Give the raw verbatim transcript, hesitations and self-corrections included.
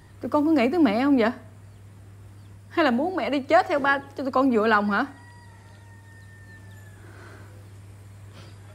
Tụi con có nghĩ tới mẹ không vậy? Hay là muốn mẹ đi chết theo ba cho tụi con vừa lòng hả?